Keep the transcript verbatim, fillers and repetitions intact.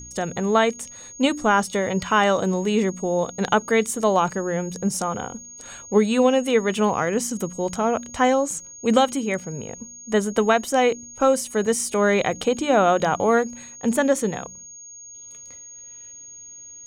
system and lights, new plaster and tile in the leisure pool, and upgrades to the locker rooms and sauna. Were you one of the original artists of the pool t- tiles? We'd love to hear from you. Visit the website post for this story at k t o o dot org and send us a note.